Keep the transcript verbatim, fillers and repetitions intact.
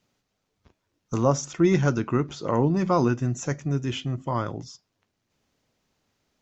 The last three header groups are only valid in second edition files.